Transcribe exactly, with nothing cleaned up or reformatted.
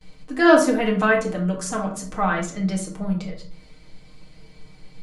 The girls who had invited them looked somewhat surprised and disappointed.